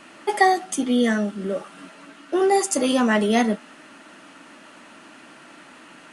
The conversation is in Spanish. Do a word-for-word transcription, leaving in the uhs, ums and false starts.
De cada triángulo, una estrella amarilla representa